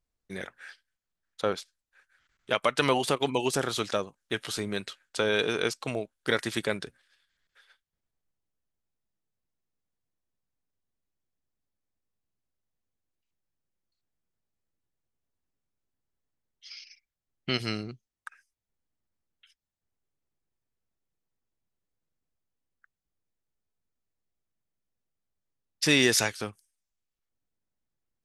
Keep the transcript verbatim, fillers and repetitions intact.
dinero, ¿sabes? Y aparte me gusta, cómo- me gusta el resultado y el procedimiento. O sea, es, es como gratificante. Ujú. Sí, exacto.